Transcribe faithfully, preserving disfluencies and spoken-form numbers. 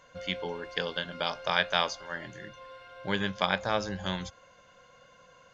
people were killed and about five thousand were injured. More than five thousand homes